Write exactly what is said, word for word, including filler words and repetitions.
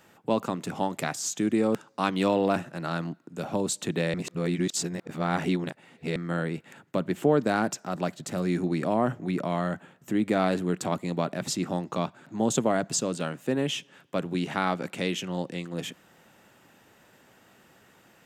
Welcome to Honcast Studio. I'm Jolle, and I'm the host today, Murray. But before that, I'd like to tell you who we are. We are three guys. We're talking about F C Honka. Most of our episodes are in Finnish, but we have occasional English.